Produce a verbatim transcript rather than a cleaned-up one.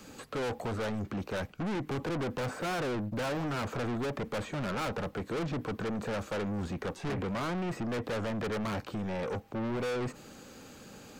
Questo cosa implica? Lui potrebbe passare da una, fra virgolette, passione all'altra, perché oggi potrebbe iniziare a fare musica, sì. E domani si mette a vendere macchine, oppure